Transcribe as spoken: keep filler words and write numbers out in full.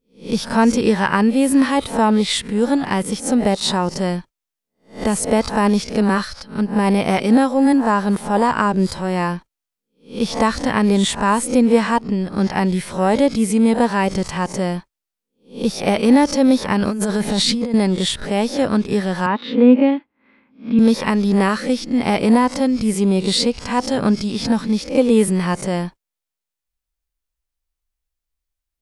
Ich konnte ihre Anwesenheit förmlich spüren, als ich zum Bett schaute. Das Bett war nicht gemacht und meine Erinnerungen waren voller Abenteuer. Ich dachte an den Spaß, den wir hatten, und an die Freude, die sie mir bereitet hatte. Ich erinnerte mich an unsere verschiedenen Gespräche und ihre Ratschläge, die mich an die Nachrichten erinnerten, die sie mir geschickt hatte und die ich noch nicht gelesen hatte.